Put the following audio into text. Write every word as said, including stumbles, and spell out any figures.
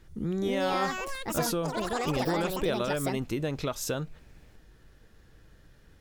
Nja, alltså, alltså ingen dåliga spelare, men inte i den klassen.